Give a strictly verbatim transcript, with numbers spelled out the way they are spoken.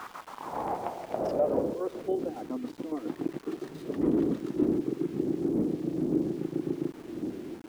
Got our first pullback on the start.